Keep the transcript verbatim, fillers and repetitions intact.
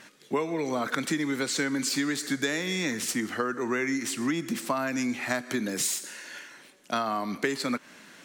Well, we'll uh, continue with a sermon series today. As you've heard already, it's redefining happiness, um, based on a